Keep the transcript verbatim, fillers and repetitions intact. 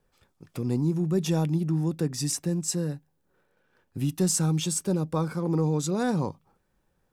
To není vůbec žádný důvod existence. Víte sám, že jste napáchal mnoho zlého.